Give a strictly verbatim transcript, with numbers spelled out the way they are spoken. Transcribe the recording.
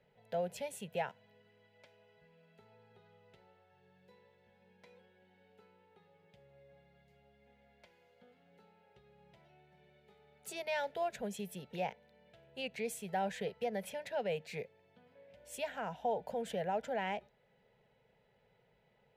都清洗掉。尽量多冲洗几遍，一直洗到水变得清澈为止。洗好后，控水捞出来。